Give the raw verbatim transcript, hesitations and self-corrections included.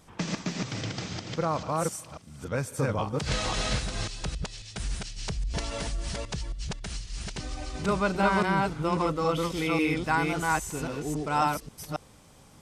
Prapar dvesto dva. Dobar dan, dobrodošli danas u Prapar